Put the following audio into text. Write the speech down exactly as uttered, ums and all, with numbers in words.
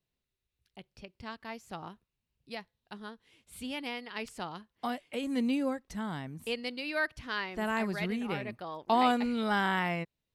A TikTok I saw. Yeah. Uh-huh. C N N I saw. Uh, in the New York Times. In the New York Times. That I was I read reading. An article. Online. Right.